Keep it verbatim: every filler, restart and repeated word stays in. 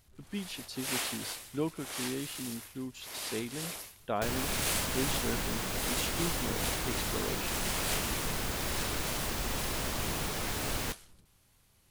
The beach activities' local creation includes sailing, diving, windsurfing, and scuba exploration.